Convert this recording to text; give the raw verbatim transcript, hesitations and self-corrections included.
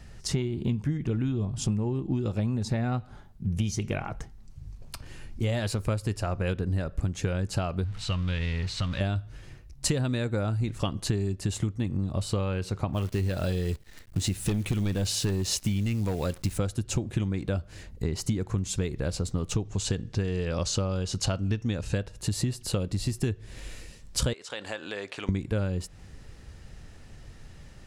til en by, der lyder som noget ud af Ringenes Herre, Visegrad. Ja, altså første etape er jo den her Pontcharrat-etape, som, øh, som er til at have med at gøre helt frem til, til slutningen, og så, så kommer der det her øh, man sige fem kilometers øh, stigning, hvor at de første to kilometer øh, stiger kun svagt, altså sådan noget to procent, øh, og så, så tager den lidt mere fat til sidst, så de sidste tre til tre komma fem kilometer